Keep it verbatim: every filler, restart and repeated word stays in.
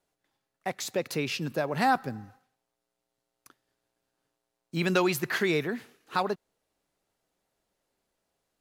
expectation that that would happen. Even though he's the creator, how would it